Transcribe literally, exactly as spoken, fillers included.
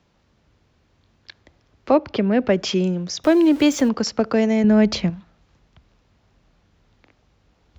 попки мы починим спой мне песенку спокойной ночи